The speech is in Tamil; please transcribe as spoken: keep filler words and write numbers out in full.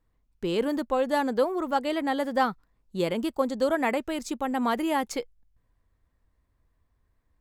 பேருந்து பழுதானதும் ஒரு வகைல நல்லது தான். இறங்கி கொஞ்ச தூரம் நடைப்பயிற்சி பண்ண மாதிரி ஆச்சு.